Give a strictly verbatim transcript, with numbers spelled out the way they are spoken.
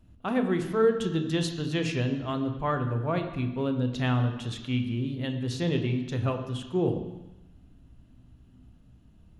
I have referred to the disposition on the part of the white people in the town of Tuskegee and vicinity to help the school.